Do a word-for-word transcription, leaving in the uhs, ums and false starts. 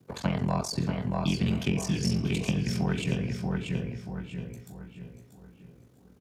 planned lawsuit, even in cases even in which came before a jury, before a jury, before a jury, before a jury.